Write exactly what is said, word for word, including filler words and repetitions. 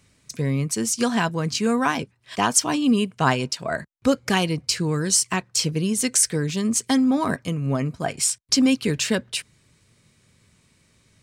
experiences you'll have once you arrive. That's why you need Viator. Book guided tours, activities, excursions, and more in one place to make your trip tr-